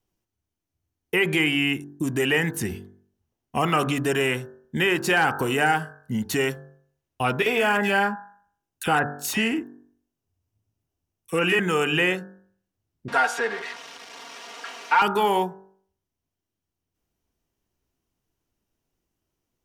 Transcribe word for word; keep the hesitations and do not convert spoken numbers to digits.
egeghị udele ntị. Ọ nọgidere na-eche akụ ya nche. Ọ dịghị anya ka chi ole na ole gasịrị. Agụụ